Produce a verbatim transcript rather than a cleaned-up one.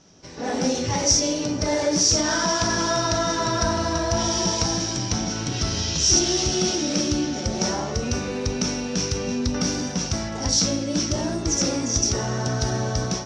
让你开心的笑，心灵的疗愈，它使你更坚强。